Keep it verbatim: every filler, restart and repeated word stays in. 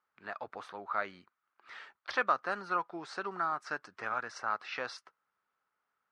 neoposlouchají. Třeba ten z roku sedmnáct set devadesát šest.